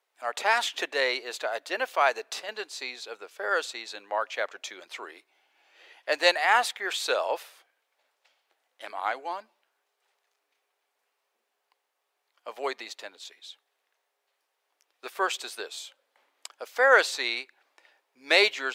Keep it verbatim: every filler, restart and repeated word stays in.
And our task today is to identify the tendencies of the Pharisees in Mark chapter two and three, and then ask yourself, am I one? Avoid these tendencies. The first is this. A Pharisee majors